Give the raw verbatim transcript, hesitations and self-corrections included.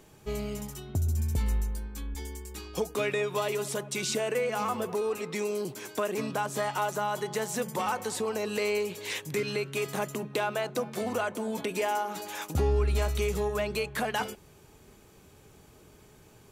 हो कड़वा यो सच्ची शरेआम बोल दूं, परिंदा से आजाद जज्बात सुन ले। दिल के था टूटा मैं तो पूरा टूट गया, गोलियां के होवेंगे खड़ा